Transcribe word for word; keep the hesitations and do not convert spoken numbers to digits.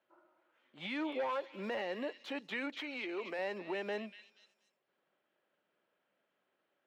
You want men to do to you, men, women,